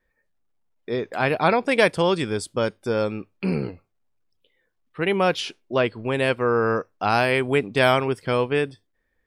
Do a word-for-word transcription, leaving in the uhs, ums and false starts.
it, I, I don't think I told you this, but um, pretty much like whenever I went down with COVID,